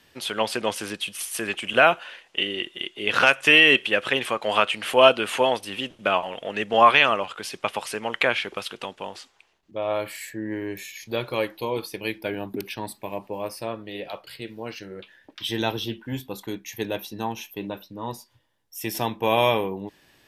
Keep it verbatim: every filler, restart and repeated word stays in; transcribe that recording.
se lancer dans ces études, ces études-là et, et- et rater. Et puis après, une fois qu'on rate une fois, deux fois, on se dit vite, bah, on, on est bon à rien, alors que c'est pas forcément le cas. Je sais pas ce que t'en penses. Bah, je suis, je suis d'accord avec toi. C'est vrai que tu as eu un peu de chance par rapport à ça, mais après, moi, je, j'élargis plus parce que tu fais de la finance, je fais de la finance. C'est sympa. euh,